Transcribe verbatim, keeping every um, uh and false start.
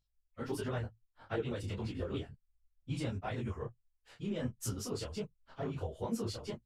而除此之外呢，还有另外几件东西比较惹眼：一件白的玉盒，一面紫色小镜，还有一口黄色小剑。